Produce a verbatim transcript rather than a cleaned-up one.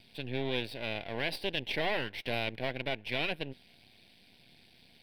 who was uh, arrested and charged. Uh, I'm talking about Jonathan